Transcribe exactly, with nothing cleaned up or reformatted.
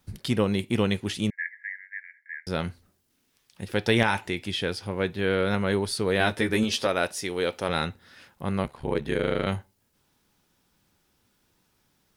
ironikus indexem. Egyfajta játék is ez, ha vagy nem a jó szó a játék, de installációja talán annak, hogy